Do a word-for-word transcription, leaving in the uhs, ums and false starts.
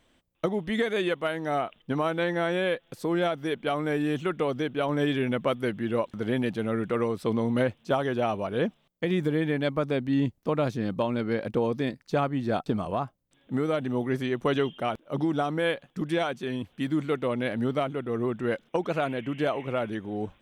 အခုပြီးခဲ့တဲ့ရက်ပိုင်းကမြန်မာနိုင်ငံရဲ့အစိုးရအသစ်ပြောင်းလဲရေးလွှတ်တော်အသစ်ပြောင်းလဲရေးတွေနဲ့ပတ်သက်ပြီးတော့သတင်းတွေကျွန်တော်တို့တော်တော်စုံစုံပဲကြားခဲ့ကြရပါတယ်အဲ့ဒီသတင်းတွေနဲ့ပတ်သက်ပြီးသောတာရှင်ပေါင်းလည်းပဲအတော်အသင့်ကြားပြီးကြဖြစ်မှာပါအမျိုးသားဒီမိုကရေစီအဖွဲ့ချုပ်ကအခုလာမဲ့ဒုတိယအကြိမ်ပြည်သူ့လွှတ်တော်နဲ့အမျိုးသားလွှတ်တော်တို့အတွက်ဥက္ကဋ္ဌနဲ့ဒုတိယဥက္ကဋ္ဌတွေကို